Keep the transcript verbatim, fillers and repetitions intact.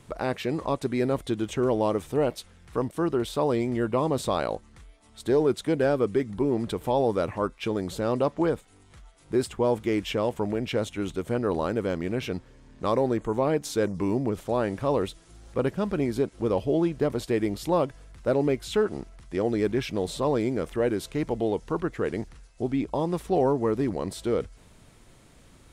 action ought to be enough to deter a lot of threats from further sullying your domicile. Still, it's good to have a big boom to follow that heart-chilling sound up with. This twelve gauge shell from Winchester's Defender line of ammunition not only provides said boom with flying colors, but accompanies it with a wholly devastating slug that'll make certain the only additional sullying a threat is capable of perpetrating will be on the floor where they once stood.